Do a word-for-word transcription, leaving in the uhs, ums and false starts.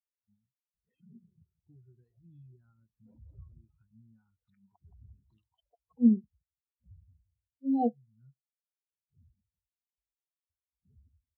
嗯，故事的意义啊，什么教育含义啊，什么的这些。嗯，因为